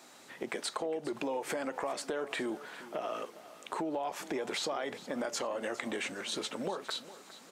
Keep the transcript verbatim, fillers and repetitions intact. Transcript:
It gets cold, we blow a fan across there to uh, cool off the other side, and that's how an air conditioner system works.